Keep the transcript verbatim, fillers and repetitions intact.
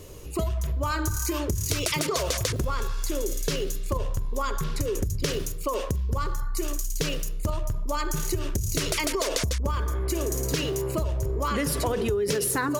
four, one, two, three, and go. One, two, three, four, one, two, three, four, one, two, three, four, one, two, three, and go. One, two, three, four, one. This audio is a sample